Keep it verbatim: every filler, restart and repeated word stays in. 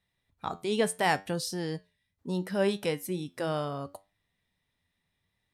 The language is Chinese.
好，第一个 step 就是你可以给自己一个